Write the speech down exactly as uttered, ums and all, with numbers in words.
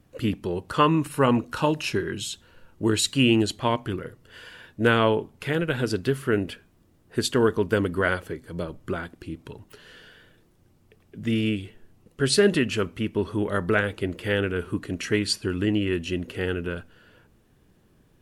people come from cultures where skiing is popular. Now, Canada has a different historical demographic about black people. The percentage of people who are black in Canada who can trace their lineage in Canada